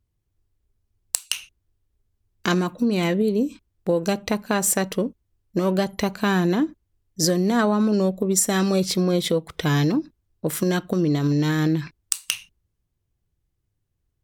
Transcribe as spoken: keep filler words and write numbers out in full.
amakumi abiri bw'ogattako asatu n'ogattako ana zonna awamu n'okubisaamu ekimu ekyokutaano ofuna kkumi na munaana.